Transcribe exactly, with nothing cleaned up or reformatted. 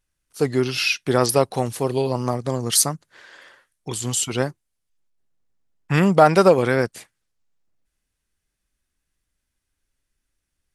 da görür. Biraz daha konforlu olanlardan alırsan uzun süre. Hı, bende de var, evet.